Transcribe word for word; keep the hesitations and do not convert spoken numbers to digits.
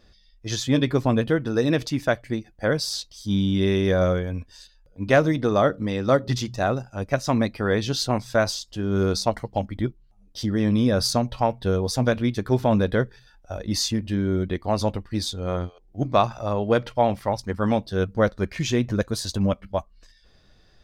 Et je suis un des cofondateurs de la N F T Factory Paris, qui est euh, une, une galerie de l'art, mais l'art digital, à quatre cents mètres carrés, juste en face du Centre Pompidou, qui réunit euh, cent trente ou cent vingt-huit cofondateurs euh, issus de, des grandes entreprises euh, ou pas, euh, Web trois en France, mais vraiment de, pour être le Q G de l'écosystème Web trois.